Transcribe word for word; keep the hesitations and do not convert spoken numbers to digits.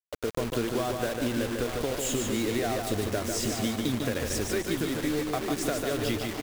per quanto riguarda il percorso di rialzo dei tassi di interesse. Tra i titoli più acquistati oggi